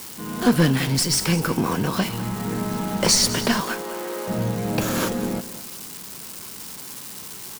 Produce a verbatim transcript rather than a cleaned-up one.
Aber nein, es ist kein Kummer, Honoré. Es ist Bedauern.